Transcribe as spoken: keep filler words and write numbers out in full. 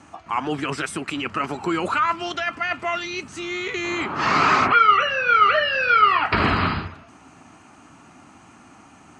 A mówią, że suki nie prowokują H W D P policji!